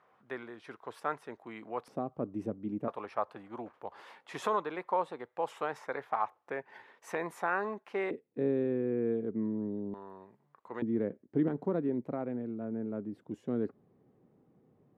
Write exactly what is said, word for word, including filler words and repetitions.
delle circostanze in cui WhatsApp ha disabilitato le chat di gruppo. Ci sono delle cose che possono essere fatte senza anche, eh, come dire, prima ancora di entrare nella, nella discussione del